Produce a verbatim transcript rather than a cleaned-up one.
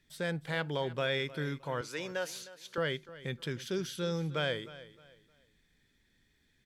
San Pablo Bay through Cardenas Strait into Suisun Bay.